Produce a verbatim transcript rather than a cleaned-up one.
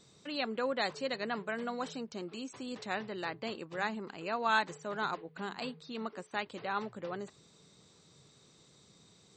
Maryam Dauda ce daga nan birnin Washington D C tare da Ladan Ibrahim Ayawa da sauran abokan aiki muka sake dawo muku da wani